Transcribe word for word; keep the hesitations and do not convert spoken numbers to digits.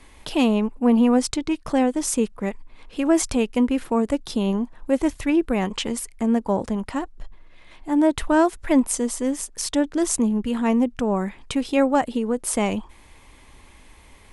came when he was to declare the secret, he was taken before the king with the three branches and the golden cup. And the twelve princesses stood listening behind the door to hear what he would say.